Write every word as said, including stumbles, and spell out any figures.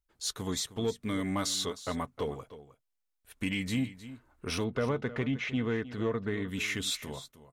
сквозь плотную массу аматола. Впереди желтовато-коричневое твердое вещество.